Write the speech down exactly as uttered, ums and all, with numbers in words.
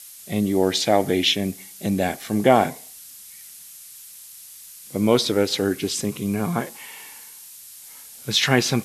and your salvation and that from God. But most of us are just thinking, no, I, let's try something